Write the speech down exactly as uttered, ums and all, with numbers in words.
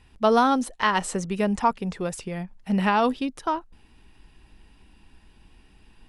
Balaam's ass has begun talking to us here. And how he talks?